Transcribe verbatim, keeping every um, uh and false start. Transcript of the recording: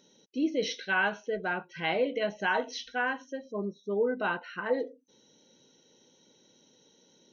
Diese Straße war Teil der Salzstraße von Solbad Hall.